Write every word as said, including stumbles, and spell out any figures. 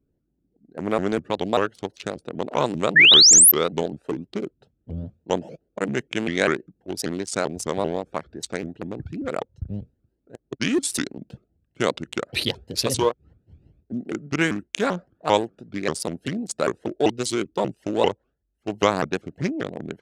Jag menar, när vi pratar om Microsoft-tjänster, man använder ju faktiskt inte dem fullt ut. Mm. Man har mycket mer på sin licens än vad man faktiskt har implementerat. Mm. Och det är ju synd, jag tycker. Jättesynd. Alltså, bruka allt det som finns där och dessutom få, få värde för pengarna om det